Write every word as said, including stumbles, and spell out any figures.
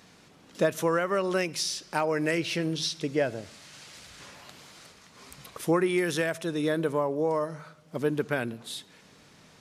that forever links our nations together. Forty years after the end of our War of Independence,